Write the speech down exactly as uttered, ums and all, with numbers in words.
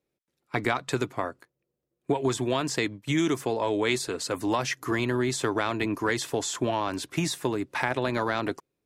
I got to the park. What was once a beautiful oasis of lush greenery surrounding graceful swans peacefully paddling around a